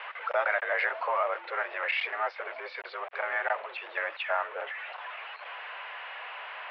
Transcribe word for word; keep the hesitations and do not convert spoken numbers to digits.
bwagaragaje ko abaturage bashima serivisi z'ubutabera ku kigero cya mbere